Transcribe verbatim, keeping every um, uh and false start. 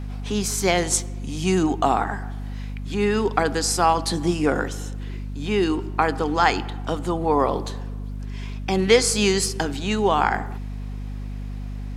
He says, you are. You are the salt of the earth. You are the light of the world. And this use of you are